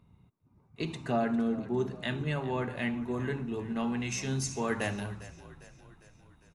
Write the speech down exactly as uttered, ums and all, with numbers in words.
It garnered both Emmy Award and Golden Globe nominations for Danner.